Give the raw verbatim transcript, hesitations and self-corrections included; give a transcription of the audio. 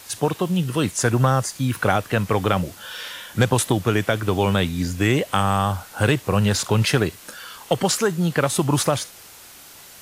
Sportovník dvojic sedmnáctí v krátkém programu. Nepostoupili tak do volné jízdy a hry pro ně skončily. O poslední krasobruslař